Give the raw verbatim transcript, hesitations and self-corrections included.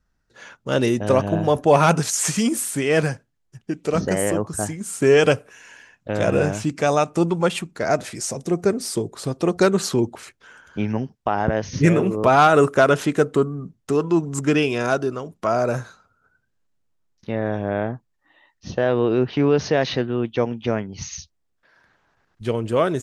Mano, ele troca uma Aham. porrada sincera. Ele troca Sério, soco cara. sincera. O cara Aham. fica lá todo machucado, filho, só trocando soco, só trocando soco, filho. E não para, E cê é não louco. para, o cara fica todo, todo desgrenhado e não para. Aham. Cê é louco. O que você acha do John Jones? John Jones?